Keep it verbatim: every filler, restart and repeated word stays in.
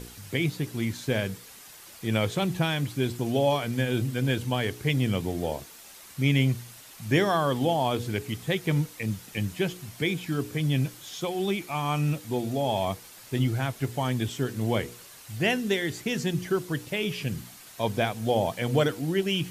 basically said, you know, sometimes there's the law and then there's my opinion of the law, meaning there are laws that if you take them and, and just base your opinion solely on the law, then you have to find a certain way. Then there's his interpretation of that law and what it really